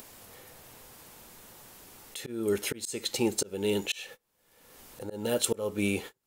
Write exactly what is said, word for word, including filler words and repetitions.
two or three sixteenths of an inch, and then that's what I'll be